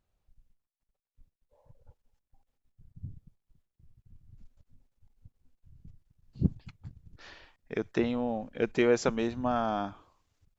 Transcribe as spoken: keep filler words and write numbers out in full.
Eu tenho, eu tenho essa mesma,